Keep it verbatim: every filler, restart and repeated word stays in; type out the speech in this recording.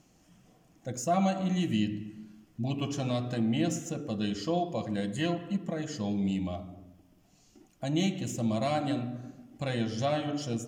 Таксама і Левіт, будучы на тым месцы, падышоў, паглядзеў і прайшоў міма. А нейкі самаранін, праязджаючы,